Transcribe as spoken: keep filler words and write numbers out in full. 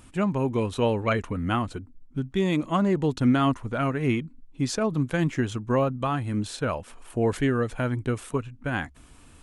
Jumbo goes all right when mounted, but being unable to mount without aid, he seldom ventures abroad by himself for fear of having to foot it back.